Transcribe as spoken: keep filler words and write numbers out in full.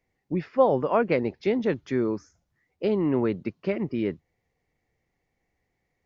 We fold the organic ginger juice in with the candied